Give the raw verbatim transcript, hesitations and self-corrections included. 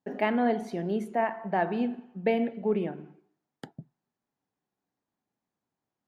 cercano del sionista David Ben-Gurión.